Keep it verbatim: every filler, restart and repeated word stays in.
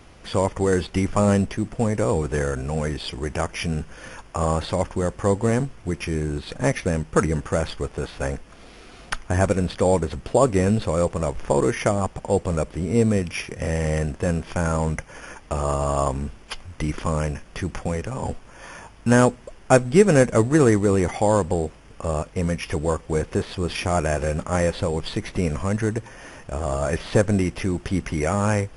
Software's Define two point oh, their noise reduction uh, software program, which is actually, I'm pretty impressed with this thing. I have it installed as a plug-in, so I opened up Photoshop, opened up the image, and then found um, Define two point oh. Now, I've given it a really, really horrible uh, image to work with. This was shot at an I S O of sixteen hundred. Uh, it's seventy-two P P I.